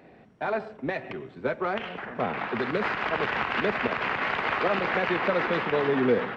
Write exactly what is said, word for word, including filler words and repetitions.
Alice Matthews, is that right? Fine. Is it Miss or Miss Miss Matthews? Well, Miss Matthews, tell us first of all where you live.